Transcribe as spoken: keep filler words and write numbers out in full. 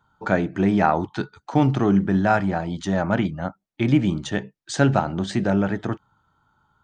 gioca i play-out contro il Bellaria Igea Marina e li vince salvandosi dalla retrocessione.